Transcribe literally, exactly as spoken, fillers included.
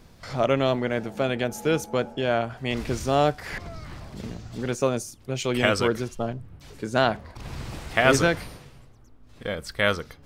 I don't know how I'm going to defend against this, but yeah, I mean, Kazakh. I'm going to sell this special unit towards its nine. Kazakh. Kazakh. Yeah, it's Kazakh.